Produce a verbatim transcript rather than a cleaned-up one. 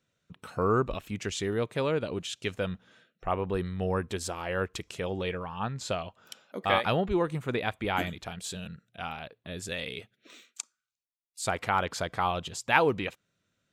curb a future serial killer. That would just give them probably more desire to kill later on. So okay. uh, I won't be working for the F B I anytime soon uh, as a psychotic psychologist. That would be a